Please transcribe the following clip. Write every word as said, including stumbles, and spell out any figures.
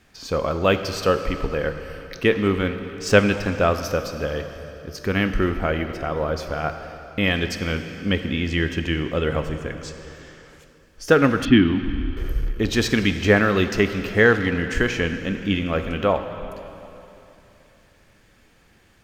So I like to start people there. Get moving, seven to ten thousand steps a day. It's going to improve how you metabolize fat, and it's going to make it easier to do other healthy things. Step number two is just going to be generally taking care of your nutrition and eating like an adult.